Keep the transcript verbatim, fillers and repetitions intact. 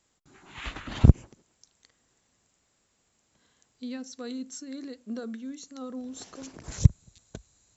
я своей цели добьюсь на русском